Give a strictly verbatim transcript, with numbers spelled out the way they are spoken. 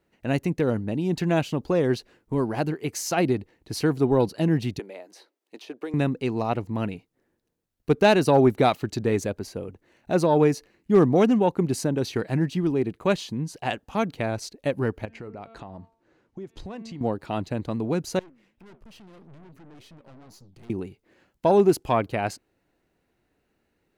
and I think there are many international players who are rather excited to serve the world's energy demands. It should bring them a lot of money. But that is all we've got for today's episode. As always, you are more than welcome to send us your energy-related questions at podcast at rare petro dot com. We have plenty more content on the website, and we're pushing out new information almost daily. Follow this podcast